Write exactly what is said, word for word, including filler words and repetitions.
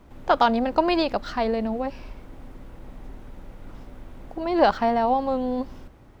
แต่ตอนนี้มันก็ไม่ดีกับใครเลยนะเว้ยกูไม่เหลือใครแล้วอะมึง